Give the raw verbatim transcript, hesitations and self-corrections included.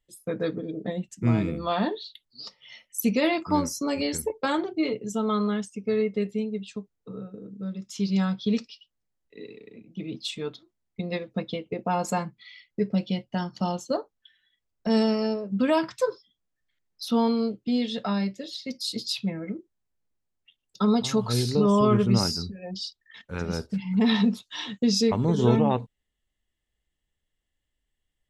hissedebilme ihtimalin Hmm. var. Sigara Evet. konusuna Evet. gelirsek ben de bir zamanlar sigarayı dediğin gibi çok e, böyle tiryakilik e, gibi içiyordum. Günde bir paket ve bazen bir paketten fazla. E, Bıraktım. Son bir aydır hiç içmiyorum. Ama Aa, çok hayırlı olsun, zor bir gözün aydın. süreç. Teşekkür, Evet. Ama zoru teşekkürler. at